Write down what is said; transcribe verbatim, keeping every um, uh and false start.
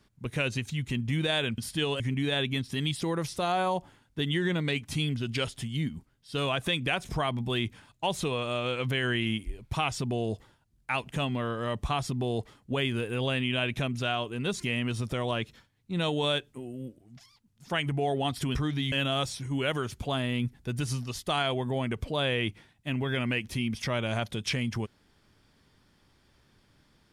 Because if you can do that and still you can do that against any sort of style, then you're going to make teams adjust to you. So I think that's probably also a, a very possible outcome or a possible way that Atlanta United comes out in this game is that they're like, you know what, Frank DeBoer wants to improve the in us, whoever's playing, that this is the style we're going to play, and we're going to make teams try to have to change what.